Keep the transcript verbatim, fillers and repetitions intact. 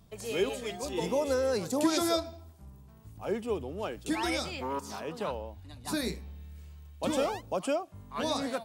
외우고 있지. 이거는 이종훈 김동현. 알죠, 너무 알죠. 김동현. 알죠. 쓰리. 맞춰요? 맞춰요? 아니, 그러니까